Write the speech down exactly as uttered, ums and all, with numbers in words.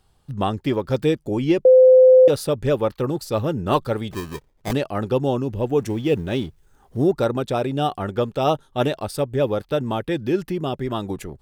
માંગતી વખતે કોઈએ અસભ્ય વર્તણૂક સહન ન કરવી જોઈએ અને અણગમો અનુભવવો જોઈએ નહીં. હું કર્મચારીના અણગમતા અને અસભ્ય વર્તન માટે દિલથી માફી માંગું છું.